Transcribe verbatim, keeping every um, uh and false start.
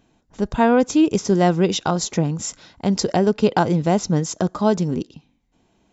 the priority is to leverage our strengths and to allocate our investments accordingly